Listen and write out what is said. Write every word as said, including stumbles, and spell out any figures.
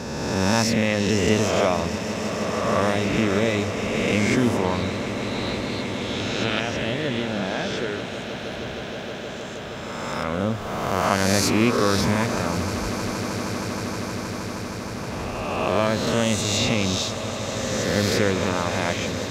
And it is job. Alright, be ready. In true form. I don't know. On the next week or SmackDown. A lot of things have changed. I'm sure there's now action.